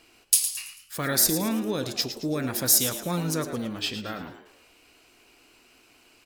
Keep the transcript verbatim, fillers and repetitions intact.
Farasi wangu alichukua nafasi ya kwanza kwenye mashindano.